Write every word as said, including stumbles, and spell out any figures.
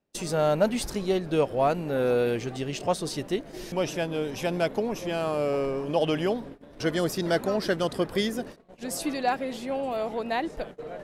Je suis un industriel de Roanne, euh, je dirige trois sociétés. Moi je viens de, je viens de Mâcon, je viens euh, au nord de Lyon. Je viens aussi de Mâcon, chef d'entreprise. Je suis de la région euh, Rhône-Alpes.